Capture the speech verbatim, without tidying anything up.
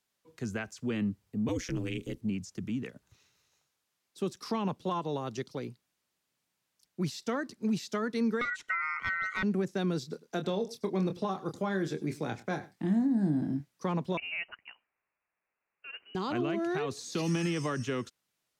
because that's when emotionally it needs to be there. So it's chronoplodologically. We start we start in grade and with them as adults, but when the plot requires it, we flash back. Ah. Chronoplod. Not I like word. How so many of our jokes